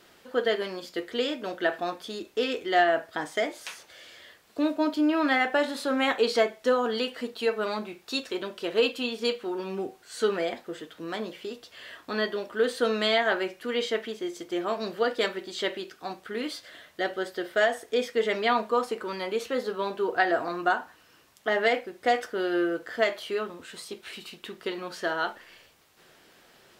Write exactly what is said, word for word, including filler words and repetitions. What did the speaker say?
Protagonistes clés, donc l'apprenti et la princesse. On continue, on a la page de sommaire et j'adore l'écriture vraiment du titre et donc qui est réutilisée pour le mot sommaire que je trouve magnifique. On a donc le sommaire avec tous les chapitres, et cetera. On voit qu'il y a un petit chapitre en plus, la postface, et ce que j'aime bien encore c'est qu'on a l'espèce de bandeau à la, en bas avec quatre euh, créatures, donc je sais plus du tout quel nom ça a.